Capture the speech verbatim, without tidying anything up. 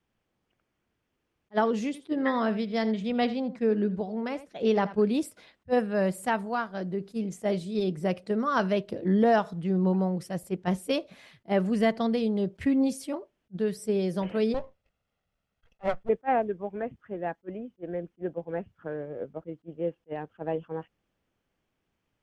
Alors justement, heu, Viviane, j'imagine que le bourgmestre et la police peuvent, heu, savoir de qui il s'agit exactement avec l'heure du moment où ça s'est passé. Heu, vous attendez une punition de ces employés? Alors, ce n'est pas le bourgmestre et la police, et même si le bourgmestre, euh, Boris Vivier, fait un travail remarquable